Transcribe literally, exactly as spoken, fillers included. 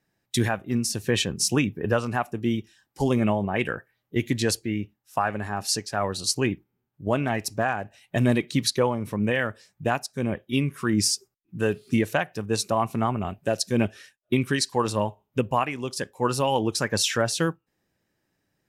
to have insufficient sleep. It doesn't have to be pulling an all-nighter. It could just be five and a half, six hours of sleep. One night's bad, and then it keeps going from there. That's going to increase the, the effect of this dawn phenomenon. That's going to increase cortisol. The body looks at cortisol. It looks like a stressor.